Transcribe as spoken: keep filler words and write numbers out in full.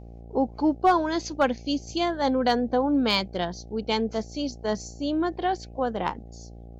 Ocupa una superfície de noranta-un metres, vuitanta-sis decímetres quadrats.